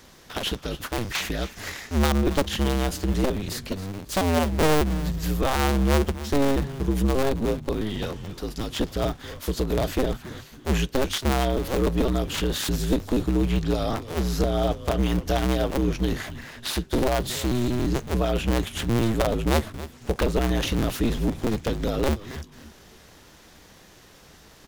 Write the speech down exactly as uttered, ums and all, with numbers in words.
patrzy też w świat, mamy do czynienia z tym zjawiskiem. Są jakby dwa nurty równoległe, powiedziałbym. To znaczy ta fotografia użyteczna, robiona przez zwykłych ludzi dla zapamiętania różnych sytuacji ważnych czy mniej ważnych, pokazania się na Facebooku i tak dalej.